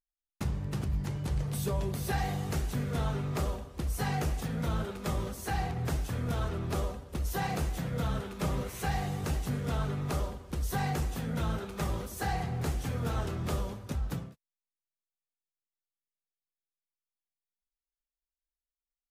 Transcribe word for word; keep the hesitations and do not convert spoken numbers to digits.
So say Geronimo, say Geronimo, say Geronimo, say Geronimo, say Geronimo, say Geronimo, say Geronimo.